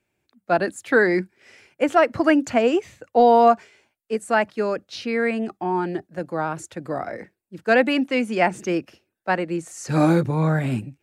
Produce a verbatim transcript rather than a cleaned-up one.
but it's true. It's like pulling teeth, or it's like you're cheering on the grass to grow. You've got to be enthusiastic, but it is so boring.